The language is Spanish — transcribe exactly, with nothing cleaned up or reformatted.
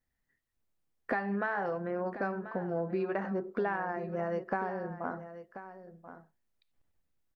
Calmado, me evocan como vibras de playa, de calma.